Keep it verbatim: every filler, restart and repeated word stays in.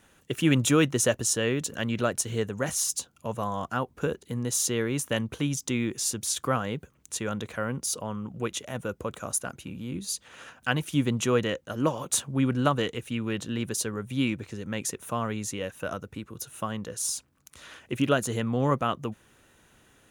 If you enjoyed this episode and you'd like to hear the rest of our output in this series, then please do subscribe to Undercurrents on whichever podcast app you use. And if you've enjoyed it a lot, we would love it if you would leave us a review, because it makes it far easier for other people to find us. If you'd like to hear more about the